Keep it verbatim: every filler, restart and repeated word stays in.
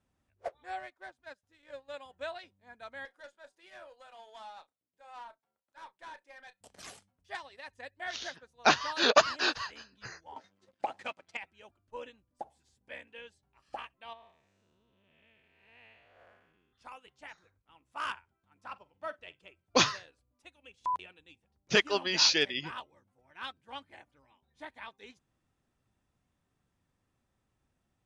Merry Christmas to you, little Billy, and uh, Merry Christmas to you, little, uh, uh, oh, God damn it. Shelly, that's it. Merry Christmas, little Shelly. Anything you want. A cup of tapioca pudding, some suspenders, a hot dog. Charlie Chaplin on fire on top of a birthday cake. It says, tickle me shitty underneath it. Tickle me shitty. My word for it. I'm drunk after all. Check out these